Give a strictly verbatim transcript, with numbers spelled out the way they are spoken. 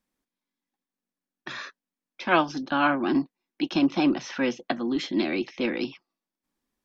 Charles Darwin became famous for his evolutionary theory.